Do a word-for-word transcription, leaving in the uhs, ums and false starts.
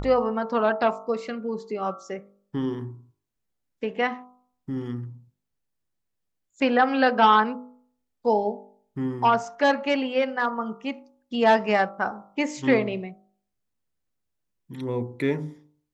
हूँ, अभी मैं थोड़ा टफ क्वेश्चन पूछती हूँ आपसे। हम्म। ठीक है। हम्म। फिल्म लगान को हम्म। ऑस्कर के लिए नामांकित किया गया था किस श्रेणी में? ओके।